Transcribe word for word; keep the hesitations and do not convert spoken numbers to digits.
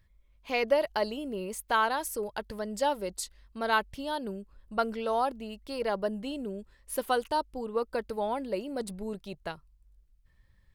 ਹੈਦਰ ਅਲੀ ਨੇ ਸਤਾਰਾਂ ਸੌ ਅਠਵੰਜਾ ਵਿੱਚ ਮਰਾਠਿਆਂ ਨੂੰ ਬੰਗਲੌਰ ਦੀ ਘੇਰਾਬੰਦੀ ਨੂੰ ਸਫ਼ਲਤਾਪੂਰਵਕ ਕਟਵਾਉਣ ਲਈ ਮਜਬੂਰ ਕੀਤਾ।